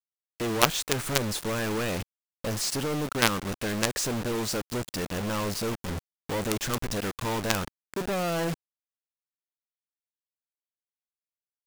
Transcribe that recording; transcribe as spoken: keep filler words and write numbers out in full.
They watched their friends fly away, and stood on the ground with their necks and bills uplifted and mouths open, while they trumpeted or called out, "Goodbye!"